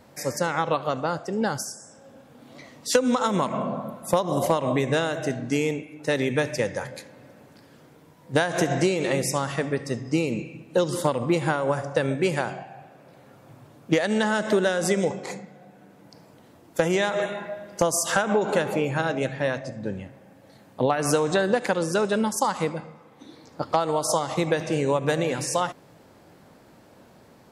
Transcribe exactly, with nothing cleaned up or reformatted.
عن رغبات الناس. ثم أمر فاظفر بذات الدين تربت يداك. ذات الدين أي صاحبة الدين، اظفر بها واهتم بها لأنها تلازمك، فهي تصحبك في هذه الحياة الدنيا. الله عز وجل ذكر الزوجة أنها صاحبة، فقال وصاحبته وبنيه. الصاحب